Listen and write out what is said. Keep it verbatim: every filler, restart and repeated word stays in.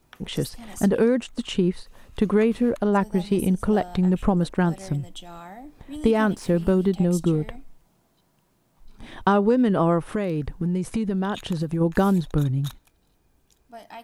anxious and urged the chiefs to greater alacrity in collecting the promised ransom. The answer boded no good. Our women are afraid when they see the matches of your guns burning.